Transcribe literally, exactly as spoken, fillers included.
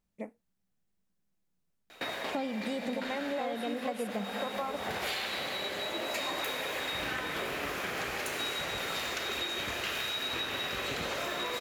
طيب دي تمام جميلة جدا.